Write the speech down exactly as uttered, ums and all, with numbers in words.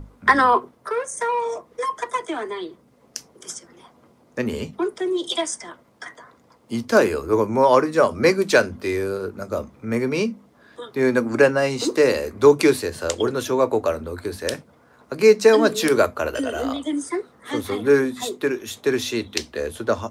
あの空想の方ではないですよね。何？本当にいらした方。いたよ。だからもうあれじゃん、めぐちゃんっていうなんかめぐみっていうなんか占いして同級生さ、俺の小学校からの同級生。あげちゃんは中学からだから。そうそうで知ってる知ってるしって言って、それで